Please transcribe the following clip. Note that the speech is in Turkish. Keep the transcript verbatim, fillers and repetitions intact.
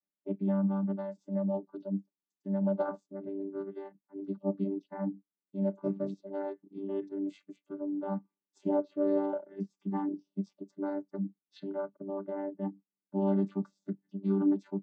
Ve bir yandan da ben sinema okudum. Sinemada aslında benim böyle hani bir hobimken yine profesyonelliğe dönüşmüş durumda. Tiyatroya eskiden hiç gitmezdim. Şimdi aklıma o geldi. Bu ara çok sık gidiyorum ve çok